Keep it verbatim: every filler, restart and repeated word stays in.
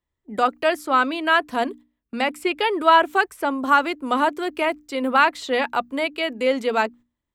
Doctor Swaminathan Mexican ड्वार्फक सम्भावित महत्वकेँ चिन्हबाक श्रेय अपनेकेँ देल जेबाक।